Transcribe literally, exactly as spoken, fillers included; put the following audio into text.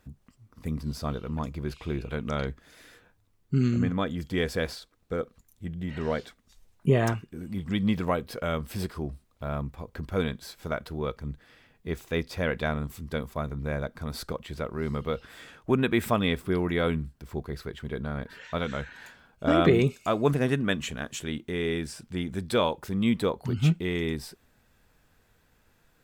things inside it that might give us clues. I don't know. Mm. I mean, they might use D S S, but you need the right. Yeah. You need the right um, physical um, components for that to work, and if they tear it down and don't find them there, that kind of scotches that rumour. But wouldn't it be funny if we already own the four K Switch and we don't know it? I don't know. Maybe. Um, uh, one thing I didn't mention, actually, is the, the dock, the new dock, which mm-hmm. is